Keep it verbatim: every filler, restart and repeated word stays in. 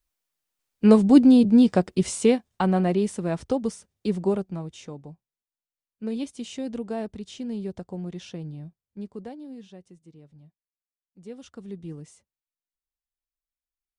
Но в будние дни, как и все, она на рейсовый автобус и в город на учебу. Но есть еще и другая причина ее такому решению – никуда не уезжать из деревни. Девушка влюбилась.